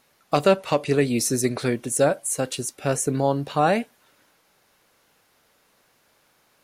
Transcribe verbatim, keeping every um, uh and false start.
Other popular uses include desserts such as persimmon pie.